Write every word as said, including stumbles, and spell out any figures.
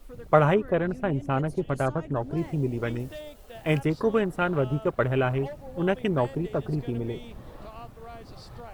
पढ़ाई करण सां इंसान खे फटाफट नौकरी थी मिली वञे ऐं जेको बि इंसान वधीक पढ़ियल आहे, उन खे नौकरी तकड़ी थी मिले।